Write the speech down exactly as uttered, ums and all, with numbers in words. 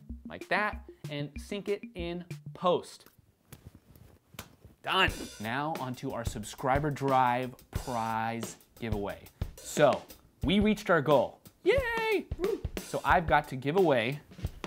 like that, and sync it in post. Done. Now onto our subscriber drive prize giveaway. So we reached our goal. Yay! So I've got to give away